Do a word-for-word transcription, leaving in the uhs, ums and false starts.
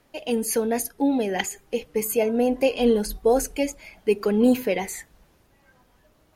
Crece en zonas húmedas, especialmente en los bosques de coníferas.